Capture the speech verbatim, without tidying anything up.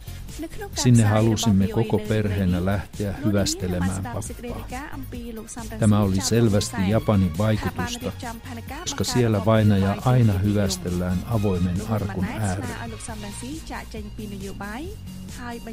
Sinne halusimme koko perheenä lähteä hyvästelemään pappaa. Tämä oli selvästi Japanin vaikutusta, koska siellä vainaja aina hyvästellään avoimen arkun äärellä.